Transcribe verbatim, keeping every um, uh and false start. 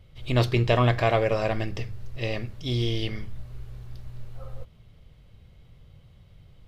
y nos pintaron la cara verdaderamente. Eh, y